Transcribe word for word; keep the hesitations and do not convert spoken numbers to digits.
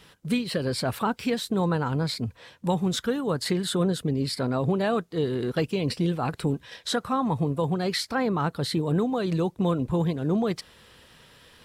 viser det sig fra Kirsten Normann Andersen, hvor hun skriver til sundhedsministeren, og hun er jo øh, regeringens lille vagthund, så kommer hun, hvor hun er ekstremt aggressiv, og nu må I lukke munden på hende, og nu må I